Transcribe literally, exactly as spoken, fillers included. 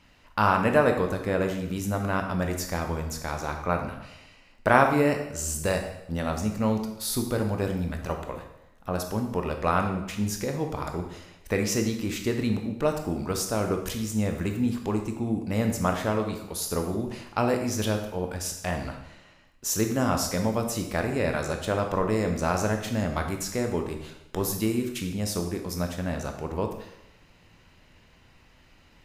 A nedaleko také leží významná americká vojenská základna. Právě zde měla vzniknout supermoderní metropole, alespoň podle plánů čínského páru, který se díky štědrým úplatkům dostal do přízně vlivných politiků nejen z Marshallových ostrovů, ale i z řad O S N. Slibná skemovací kariéra začala prodejem zázračné magické vody, později v Číně soudy označené za podvod,